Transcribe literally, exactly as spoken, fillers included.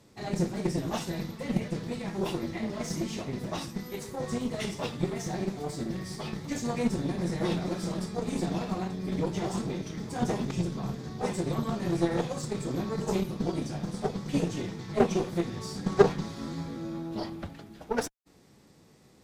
L A to Vegas in a Mustang, then head to Big Apple for an N Y C shopping fest. It's fourteen days of U S A awesomeness. Just log into the members area of our website or use our mobile app for your chance to win. Terms and conditions apply. Head to the online members area or speak to a member of the team for more details. Pure Gym, enjoy fitness.